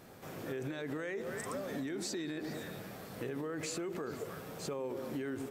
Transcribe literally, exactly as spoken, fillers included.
Isn't that great? You've seen it. It works super. So you're